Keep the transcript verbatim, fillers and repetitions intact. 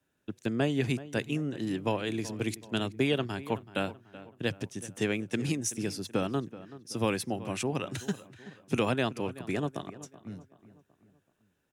hjälpte mig att hitta in i vad är liksom rytmen att be de här korta repetitiva, inte minst Jesusbönen, så var det i småbarnsåren. För då hade jag inte orkat be något annat. Mm.